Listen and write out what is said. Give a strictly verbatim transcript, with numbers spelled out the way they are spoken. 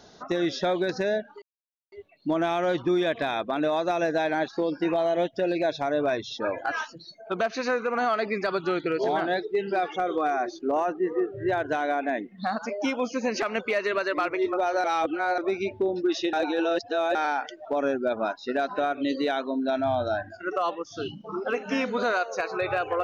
তেইশশো গেছে মনে হয় ওই দুই এটা মানে অদালে যায় না চলতি বাজার হচ্ছে লিখা সাড়ে বাইশশো। তো ব্যবসার সাথে মনে হয় অনেকদিন যাবত জড়িত রয়েছে, অনেকদিন ব্যবসার বয়স, লস দিতে আর জায়গা নাই। আচ্ছা কি বুঝতেছেন সামনে পেঁয়াজের বাজার বাড়বে কি বাজার আপনার কি কম বেশি গেল পরের ব্যাপার, সেটা তো আর নিজে আগুন জানাও যায়, সেটা তো অবশ্যই। তাহলে কি বোঝা যাচ্ছে আসলে এটা